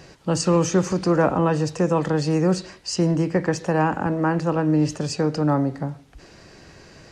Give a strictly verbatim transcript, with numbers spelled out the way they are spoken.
La solució futura en la gestió dels residus s'indica que estarà en mans de l'Administració autonòmica.